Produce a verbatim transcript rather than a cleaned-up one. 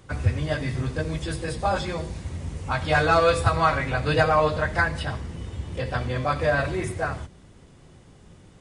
Que niñas disfruten mucho este espacio. Aquí al lado estamos arreglando ya la otra cancha, que también va a quedar lista.